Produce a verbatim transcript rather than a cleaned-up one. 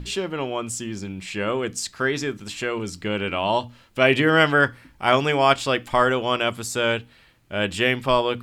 Should have been a one-season show. It's crazy that the show was good at all. But I do remember I only watched like part of one episode. Uh, Jane Public